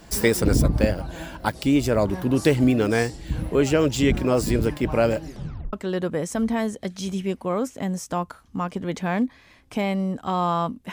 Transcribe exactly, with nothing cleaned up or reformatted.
Extensa nessa terra. Aqui, Geraldo, tudo termina, né? Hoje é um dia que nós vimos aqui para... Talk a little bit. Sometimes a G D P growth and stock market return can uh,